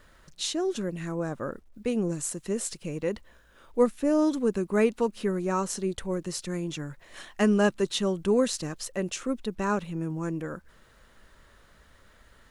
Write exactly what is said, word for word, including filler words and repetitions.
Children, however, being less sophisticated, were filled with a grateful curiosity toward the stranger, and left the chill doorsteps and trooped about him in wonder.